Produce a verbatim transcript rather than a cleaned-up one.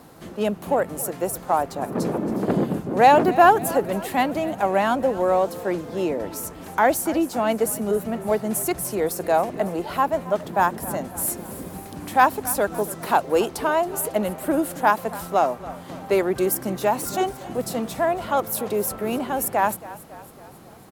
the importance of this project. Roundabouts have been trending around the world for years. Our city joined this movement more than six years ago, and we haven't looked back since. Traffic circles cut wait times and improve traffic flow. They reduce congestion, which in turn helps reduce greenhouse gas